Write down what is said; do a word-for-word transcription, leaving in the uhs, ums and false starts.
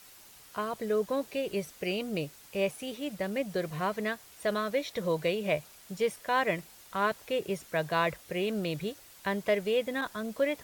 आप लोगों के इस प्रेम में ऐसी ही दमित दुर्भावना समाविष्ट हो गई है, जिस कारण, आपके इस प्रगाढ़ प्रेम में भी, अंतर्वेदना अंकुरित